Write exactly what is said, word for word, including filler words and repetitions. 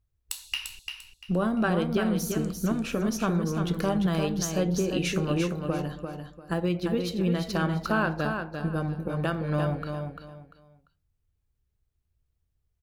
Bwambara James n'omushomesa murungi kandi nayegyesa gye eishomo ry'okubara. Abeegi b'ekibiina kya mukaaga nibamukunda munonga.